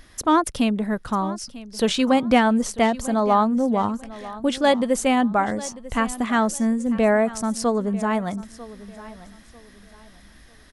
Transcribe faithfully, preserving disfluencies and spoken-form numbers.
Response came to her calls, so she went down the steps and along the walk, which led to the sandbars, past the houses and barracks on Sullivan's Island.